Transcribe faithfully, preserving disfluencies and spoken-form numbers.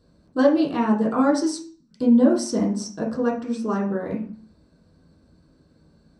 Let me add that ours is in no sense a collector's library.